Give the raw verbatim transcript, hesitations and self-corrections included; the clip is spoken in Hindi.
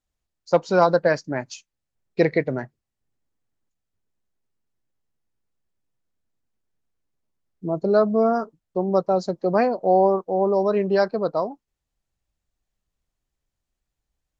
सबसे ज्यादा टेस्ट मैच क्रिकेट में? मतलब तुम बता सकते हो भाई, और ऑल ओवर इंडिया के बताओ।